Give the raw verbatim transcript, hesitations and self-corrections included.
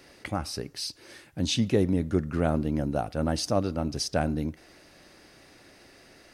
classics. And she gave me a good grounding in that. And I started understanding